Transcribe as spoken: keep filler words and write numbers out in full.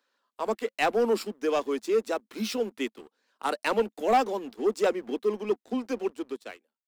আমাকে এমন ওষুধ দেওয়া হয়েছে যা ভীষণ তেতো আর এমন কড়া গন্ধ যে আমি বোতলগুলো খুলতে পর্যন্ত চাই না।